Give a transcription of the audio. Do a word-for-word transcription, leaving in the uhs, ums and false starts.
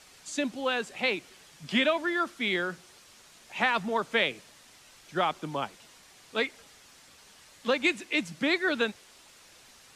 Simple as, hey, get over your fear, have more faith. Drop the mic. Like, like it's it's bigger than